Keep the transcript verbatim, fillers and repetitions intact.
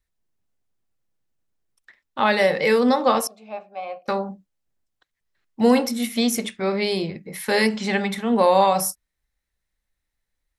Olha, eu não gosto de heavy metal. Muito difícil, tipo, eu ouvir funk, geralmente eu não gosto.